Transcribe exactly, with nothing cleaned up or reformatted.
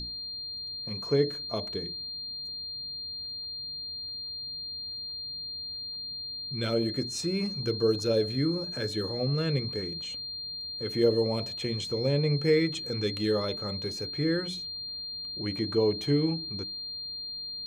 and click Update. Now you could see the bird's eye view as your home landing page. If you ever want to change the landing page and the gear icon disappears, we could go to the